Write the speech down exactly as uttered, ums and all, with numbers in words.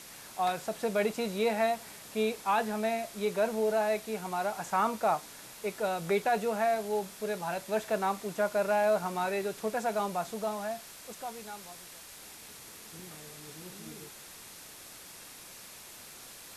और सबसे बड़ी चीज़ ये है कि आज हमें ये गर्व हो रहा है कि हमारा असम का एक बेटा जो है वो पूरे भारतवर्ष का नाम ऊंचा कर रहा है और हमारे जो छोटा सा गांव बासु गांव है उसका भी नाम बहुत ऊंचा है।